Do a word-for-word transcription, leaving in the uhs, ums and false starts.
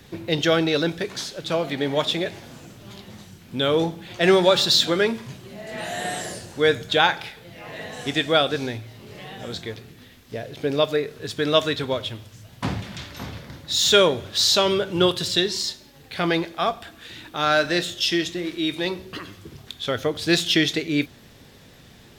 Enjoying the Olympics at all? Have you been watching it? No? Anyone watch the swimming? Yes. With Jack? Yes. He did well, didn't he? Yes. That was good. Yeah, it's been lovely. It's been lovely to watch him. So, some notices coming up uh, this Tuesday evening. Sorry, folks. This Tuesday evening.